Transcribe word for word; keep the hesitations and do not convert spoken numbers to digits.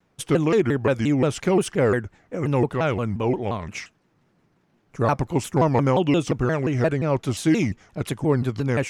later by the U S Coast Guard at an Oak Island boat launch. Tropical storm Imelda is apparently heading out to sea. That's according to the National